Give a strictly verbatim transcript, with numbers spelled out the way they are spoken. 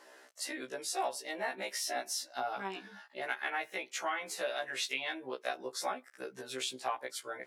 to themselves, and that makes sense. Uh, right. And and I think trying to understand what that looks like. The, those are some topics we're going to